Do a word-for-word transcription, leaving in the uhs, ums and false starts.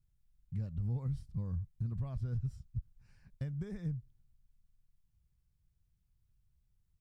got divorced or in the process. And then